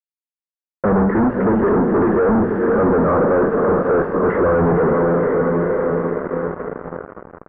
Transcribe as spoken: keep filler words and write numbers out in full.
Eine künstliche Intelligenz kann den Arbeitsprozess beschleunigen.